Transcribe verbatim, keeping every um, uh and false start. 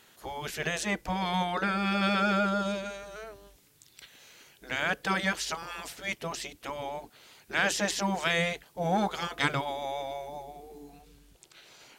coucher les épaules. Le tailleur s'enfuit aussitôt, le sait sauver au grand galop.